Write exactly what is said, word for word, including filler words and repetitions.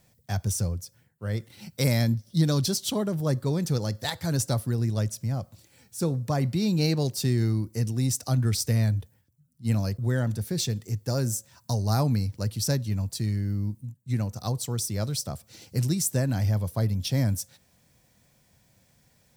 episodes, right? And, you know, just sort of like go into it, like that kind of stuff really lights me up. So by being able to at least understand, you know, like where I'm deficient, it does allow me, like you said, you know, to, you know, to outsource the other stuff. At least then I have a fighting chance.